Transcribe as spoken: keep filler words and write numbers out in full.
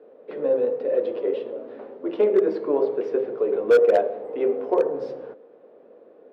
Commitment to education. We came to the school specifically to look at the importance